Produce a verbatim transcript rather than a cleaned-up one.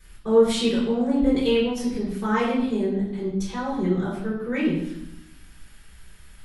Oh, if she'd only been able to confide in him and tell him of her grief.